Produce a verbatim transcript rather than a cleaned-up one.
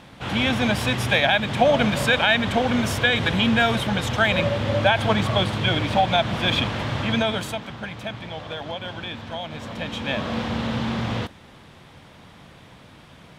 He is in a sit stay. I haven't told him to sit, I haven't told him to stay, but he knows from his training that's what he's supposed to do, and he's holding that position. Even though there's something pretty tempting over there, whatever it is, drawing his attention in.